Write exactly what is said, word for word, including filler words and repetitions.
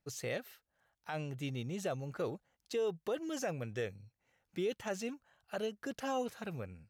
Chef, आं दिनैनि जामुंखौ जोबोद मोजां मोनदों। बेयो थाजिम आरो गोथावथारमोन।